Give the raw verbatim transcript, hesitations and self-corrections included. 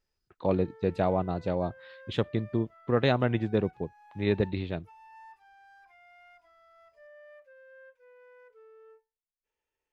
কলেজে যাওয়া না যাওয়া এসব কিন্তু পুরোটাই আমরা নিজেদের উপর, নিজেদের ডিসিশন।